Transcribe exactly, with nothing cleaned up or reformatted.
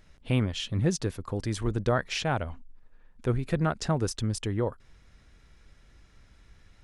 Hamish and his difficulties were the dark shadow, though he could not tell this to Mister Yorke.